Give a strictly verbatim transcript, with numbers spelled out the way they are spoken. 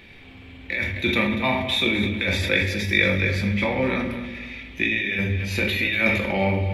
Ett av de absolut bästa existerande exemplaren. Det är certifierat av